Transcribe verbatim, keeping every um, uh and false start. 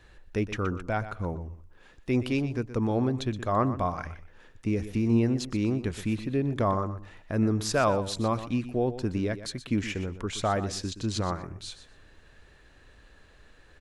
They turned back home, thinking that the moment had gone by, the Athenians being defeated and gone, and themselves not equal to the execution of Brasidas' designs.